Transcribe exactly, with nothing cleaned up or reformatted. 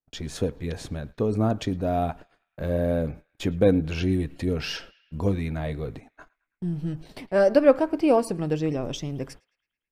znači sve pjesme. To znači da e, će bend živjeti još godina i godina. Mm-hmm. E, dobro, kako ti osobno doživljavaš Indeks?